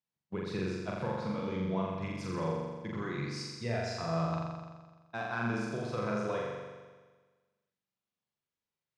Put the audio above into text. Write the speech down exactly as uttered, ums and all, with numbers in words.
which is approximately one pizza roll degrees. Yes. Uh, and this also has like